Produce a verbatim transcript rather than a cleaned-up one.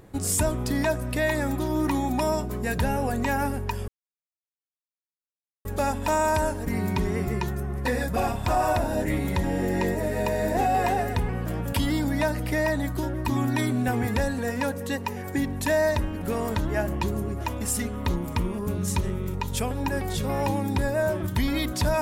Sauti yake ya ngurumo yagawanya bahari, e bahari. Kiu yake ni kukulinda milele yote, mitego ya adui isikuguse. Chonde chonde vita